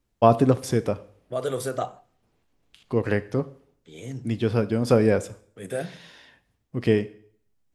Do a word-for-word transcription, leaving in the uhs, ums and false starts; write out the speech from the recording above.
Battle of Z. Battle of Z. Correcto. Bien. Ni yo, sa- yo no sabía eso. ¿Viste? Ok.